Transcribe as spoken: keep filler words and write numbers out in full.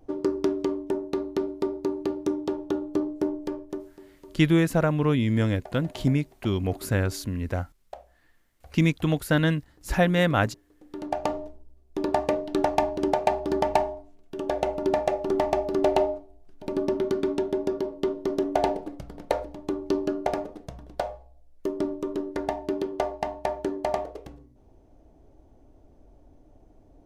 기도의 사람으로 유명했던 김익두 목사였습니다. 김익두 목사는 삶의 마지